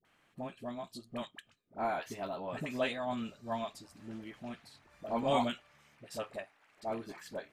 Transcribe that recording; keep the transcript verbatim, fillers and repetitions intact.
points, wrong answers don't. Ah, I see how that works. I think later on, wrong answers lose your points. At the moment, it's okay. I was expecting